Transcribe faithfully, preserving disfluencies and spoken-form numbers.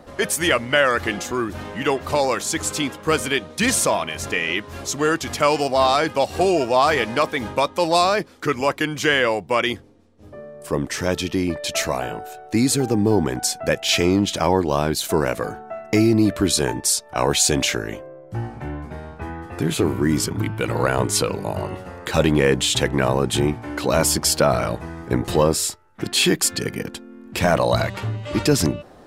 It's the American truth. You don't call our sixteenth president dishonest, Abe. Swear to tell the lie, the whole lie, and nothing but the lie? Good luck in jail, buddy. From tragedy to triumph, these are the moments that changed our lives forever. A and E presents Our Century. There's a reason we've been around so long. Cutting-edge technology, classic style, and plus, the chicks dig it. Cadillac. It doesn't